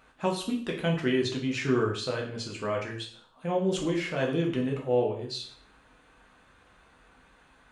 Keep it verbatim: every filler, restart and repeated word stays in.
"How sweet the country is, to be sure," sighed Missus Rogers. "I almost wish I lived in it always."